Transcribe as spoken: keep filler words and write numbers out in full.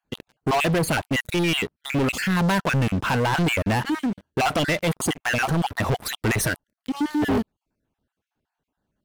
ร้อยบริษัทเนี่ยที่มูลค่ามากกว่า หนึ่งพัน ล้านเหรียญนะแล้วตอนนี้ exit ไปแล้วทั้งหมดในหกสิบบริษัท